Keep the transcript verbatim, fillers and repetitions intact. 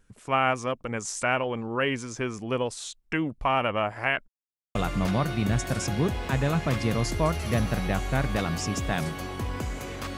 flies up in his saddle and raises his little stew pot of a hat. Plat nomor dinas tersebut adalah Pajero Sport dan terdaftar dalam sistem